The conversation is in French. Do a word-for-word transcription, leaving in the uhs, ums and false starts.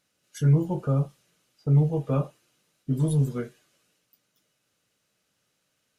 Je n'ouvre pas, ça n'ouvre pas, et vous ouvrez.